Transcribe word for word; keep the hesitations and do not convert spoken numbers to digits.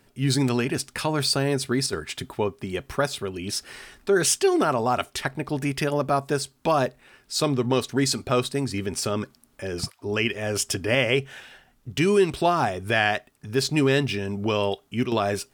Using the latest color science research to quote the press release, there is still not a lot of technical detail about this, but some of the most recent postings, even some as late as today, do imply that this new engine will utilize